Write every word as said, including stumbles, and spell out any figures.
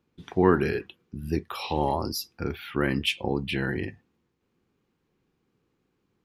supported the cause of French Algeria.